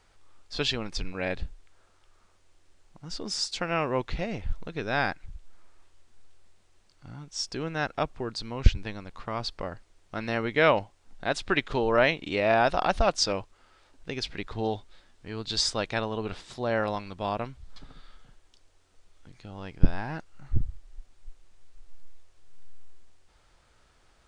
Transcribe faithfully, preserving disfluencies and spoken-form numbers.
especially when it's in red. This one's turning out okay. Look at that. Uh, it's doing that upwards motion thing on the crossbar. And there we go. That's pretty cool, right? Yeah, I, th I thought so. I think it's pretty cool. Maybe we'll just like add a little bit of flare along the bottom. Go like that.